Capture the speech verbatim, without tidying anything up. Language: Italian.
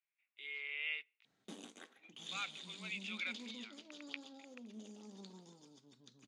E parto con una di geografia.